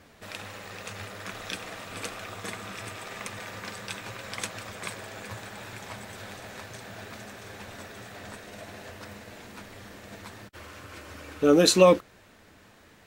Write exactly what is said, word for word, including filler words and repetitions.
Now this log